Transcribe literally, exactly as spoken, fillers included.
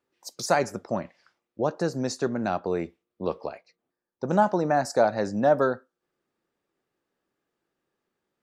It's besides the point. What does Mister Monopoly look like? The Monopoly mascot has never